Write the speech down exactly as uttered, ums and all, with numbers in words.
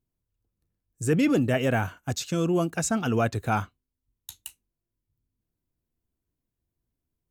Zabibin da'ira a cikin ruwan ƙasan Alwatika.